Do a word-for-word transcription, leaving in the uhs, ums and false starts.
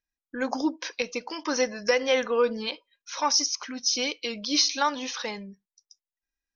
Le groupe était composé de Daniel Grenier, Francis Cloutier et Ghislain Dufresne.